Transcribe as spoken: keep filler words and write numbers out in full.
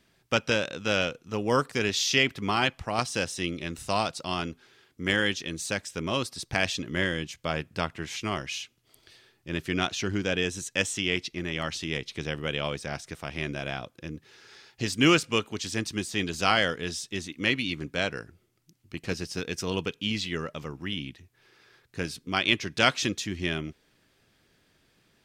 But the the the work that has shaped my processing and thoughts on marriage and sex the most is Passionate Marriage by Doctor Schnarch. And if you're not sure who that is, it's S C H N A R C H, because everybody always asks if I hand that out. And his newest book, which is Intimacy and Desire, is is maybe even better because it's a, it's a little bit easier of a read. Because my introduction to him